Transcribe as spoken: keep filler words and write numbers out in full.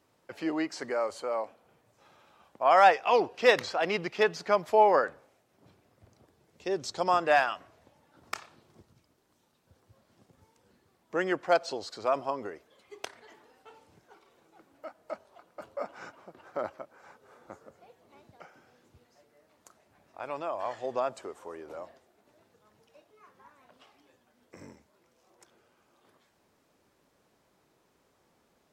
a few weeks ago, so. All right. Oh, kids, I need the kids to come forward. Kids, come on down. Bring your pretzels, because I'm hungry. I don't know. I'll hold on to it for you, though.